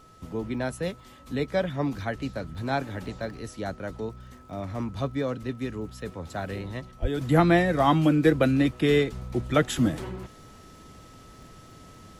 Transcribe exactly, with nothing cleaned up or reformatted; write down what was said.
गोगिना से लेकर हम घाटी तक, भनार घाटी तक इस यात्रा को हम भव्य और दिव्य रूप से पहुंचा रहे हैं। अयोध्या में राम मंदिर बनने के उपलक्ष्य में